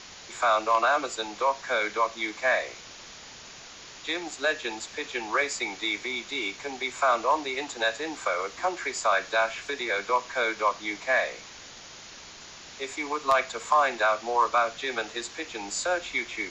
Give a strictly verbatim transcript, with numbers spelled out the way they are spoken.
Found on amazon dot co dot U K. Jim's Legends Pigeon Racing D V D can be found on the internet info at countryside dash video dot co dot U K. If you would like to find out more about Jim and his pigeons, search YouTube.